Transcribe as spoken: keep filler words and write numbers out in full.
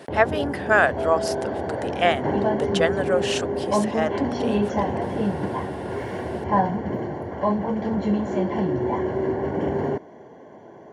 Having heard Rostov to the end, the general shook his head gravely. 다음은 원공동주민센터입니다.